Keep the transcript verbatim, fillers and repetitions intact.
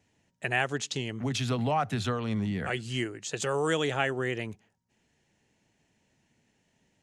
an average team. Which is a lot this early in the year. A huge. It's a really high rating.